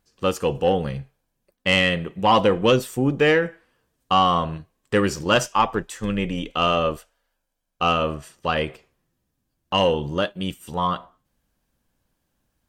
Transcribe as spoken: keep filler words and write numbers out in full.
let's go bowling. And while there was food there, um, there was less opportunity of, of like, oh, let me flaunt